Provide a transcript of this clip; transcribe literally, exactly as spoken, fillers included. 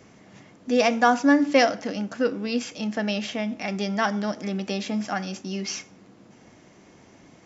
the endorsement failed to include risk information and did not note limitations on its use